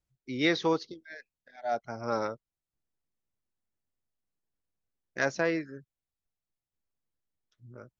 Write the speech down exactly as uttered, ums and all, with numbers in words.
ये सोच के मैं जा रहा था। हाँ, ऐसा ही। हाँ,